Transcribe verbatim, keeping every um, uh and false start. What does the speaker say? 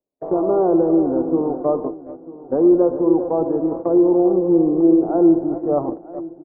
كما ليلة القدر ليلة القدر خير من ألف شهر